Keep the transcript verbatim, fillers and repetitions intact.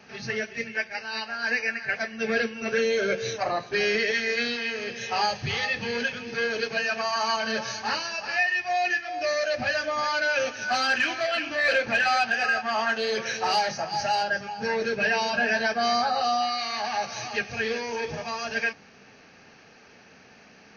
വിഷയത്തിന്റെ കഥാനായകൻ കടന്നു വരുന്നത് റബ്ബേ, ആ പേര് പോലും എന്തോരു ഭയമാണ്, ആ പേര് പോലും എന്തോരു ഭയമാണ്, ആ രൂപം എന്തോരു ഭയാനകരമാണ്, ആ സംസാരം എന്തോരു ഭയാനകരമാ. എത്രയോ പ്രവാചകൻ